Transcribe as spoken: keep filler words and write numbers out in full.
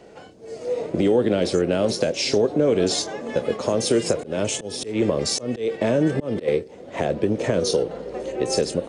The organizer announced at short notice that the concerts at the National Stadium on Sunday and Monday had been canceled. It says